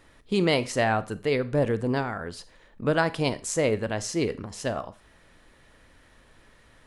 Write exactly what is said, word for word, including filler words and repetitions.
He makes out that they are better than ours, but I can't say that I see it myself.